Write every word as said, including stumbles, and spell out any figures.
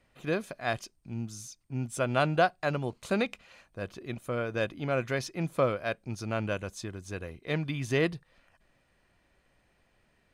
at Nzananda Animal Clinic. That info, that email address, info at nzananda dot co dot za. M D Z